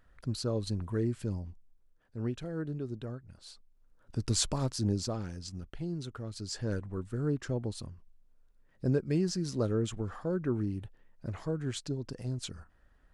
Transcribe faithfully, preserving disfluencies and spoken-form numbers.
themselves in gray film, and retired into the darkness, that the spots in his eyes and the pains across his head were very troublesome, and that Maisie's letters were hard to read and harder still to answer.